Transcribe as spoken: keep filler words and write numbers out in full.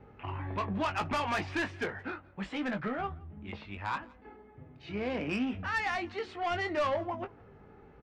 But what about my sister? We're saving a girl? Is she hot? Jay, I, I just want to know what... what